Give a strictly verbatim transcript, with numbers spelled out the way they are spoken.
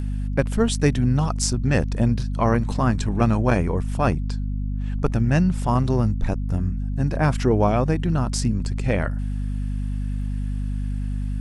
At first they do not submit and are inclined to run away or fight, but the men fondle and pet them, and after a while they do not seem to care.